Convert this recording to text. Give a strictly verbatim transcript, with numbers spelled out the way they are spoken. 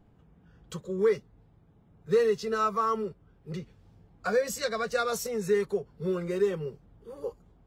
tukuwe then kinavaamu ndi abebisiyaga bakyabasinzeeko mwongeremu